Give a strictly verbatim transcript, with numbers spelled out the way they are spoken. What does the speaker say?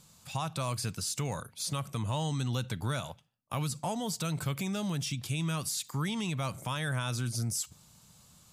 hot dogs at the store, snuck them home, and lit the grill. I was almost done cooking them when she came out screaming about fire hazards and